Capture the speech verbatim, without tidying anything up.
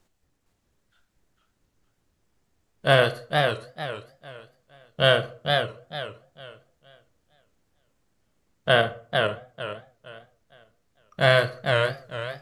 Evet, evet, evet, evet, evet, evet, evet, evet, evet, evet, evet, evet, evet, evet, evet, evet.